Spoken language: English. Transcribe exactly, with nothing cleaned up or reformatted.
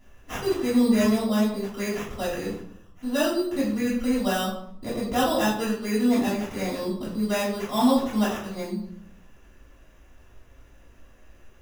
This gives Daniel one of his greatest pleasures. For those who could read pretty well, yet the double effort of reading and understanding what he read was almost too much for him.